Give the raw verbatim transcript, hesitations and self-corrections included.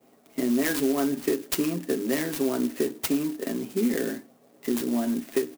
and there's one fifteenth, and there's one fifteenth, and here is one fifteenth.